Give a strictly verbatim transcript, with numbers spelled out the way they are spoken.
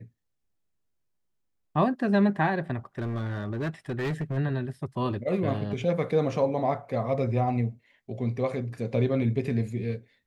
أو أنت زي ما أنت عارف، أنا كنت لما بدأت تدريسي كمان أنا لسه طالب ف ايوه، انا كنت شايفك كده ما شاء الله معاك عدد يعني، وكنت واخد تقريبا البيت اللي في